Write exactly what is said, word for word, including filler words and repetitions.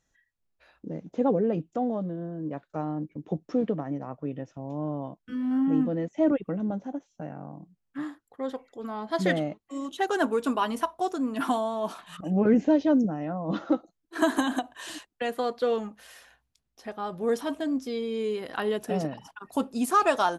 네. 제가 원래 입던 거는 약간 좀 보풀도 많이 나고 이래서 근데 음, 이번에 새로 이걸 한번 살았어요. 그러셨구나. 사실 네. 저도 최근에 뭘 좀 많이 샀거든요. 뭘 사셨나요? 그래서 좀 제가 뭘 샀는지 알려드리자면 네. 제가 곧 이사를